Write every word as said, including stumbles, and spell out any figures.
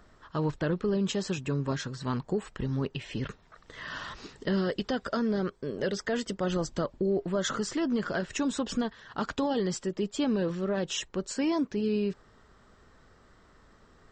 А во второй половине часа ждем ваших звонков в прямой эфир. Итак, Анна, расскажите, пожалуйста, о ваших исследованиях, а в чем, собственно, актуальность этой темы врач-пациент и...